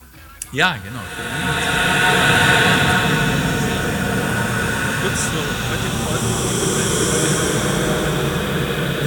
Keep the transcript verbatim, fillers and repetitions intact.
Ja, genau. Kurz zur heutigen Folge.